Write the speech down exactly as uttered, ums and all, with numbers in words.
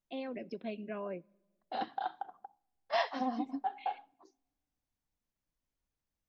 eo để chụp hình rồi.